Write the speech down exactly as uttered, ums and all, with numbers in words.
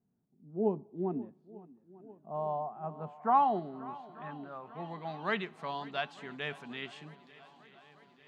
oneness. Uh, of the Strong's, and uh, where we're going to read it from, that's your definition.